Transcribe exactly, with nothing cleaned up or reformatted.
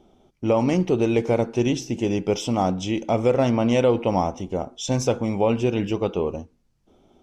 L'aumento delle caratteristiche dei personaggi avverrà in maniera automatica, senza coinvolgere il giocatore.